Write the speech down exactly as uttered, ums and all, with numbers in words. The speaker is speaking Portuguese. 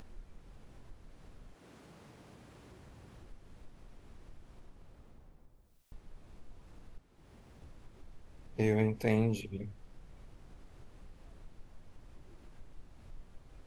Eu entendi.